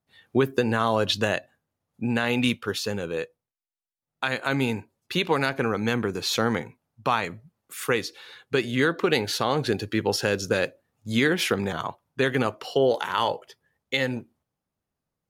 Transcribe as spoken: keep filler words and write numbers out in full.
with the knowledge that ninety percent of it, I, I mean, people are not going to remember the sermon by phrase, but you're putting songs into people's heads that years from now, they're going to pull out and